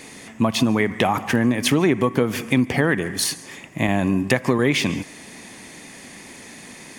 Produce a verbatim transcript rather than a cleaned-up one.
much in the way of doctrine. It's really a book of imperatives and declarations.